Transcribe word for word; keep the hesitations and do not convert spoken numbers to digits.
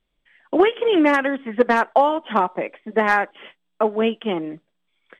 Awakening Matters is about all topics that awaken